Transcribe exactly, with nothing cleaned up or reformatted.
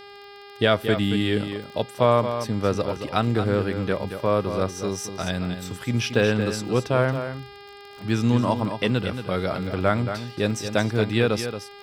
Ja, für, ja, für die, die Opfer, beziehungsweise auch die Angehörigen der Opfer, du sagst es, ein zufriedenstellendes Urteil. Wir sind nun auch am Ende der Folge angelangt. Jens, ich danke dir, dass